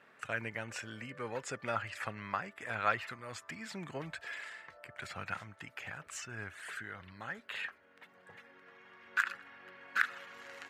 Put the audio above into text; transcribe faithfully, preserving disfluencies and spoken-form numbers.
Eine ganze liebe WhatsApp-Nachricht von Mike erreicht und aus diesem Grund gibt es heute Abend die Kerze für Mike.